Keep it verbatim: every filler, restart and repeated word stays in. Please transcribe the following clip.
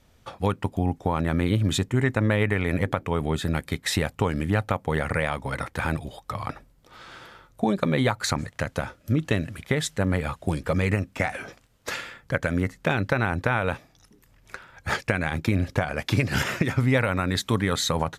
voittokulkuaan ja me ihmiset yritämme edelleen epätoivoisina keksiä toimivia tapoja reagoida tähän uhkaan. Kuinka me jaksamme tätä, miten me kestämme ja kuinka meidän käy? Tätä mietitään tänään täällä, tänäänkin täälläkin ja vieraanani studiossa ovat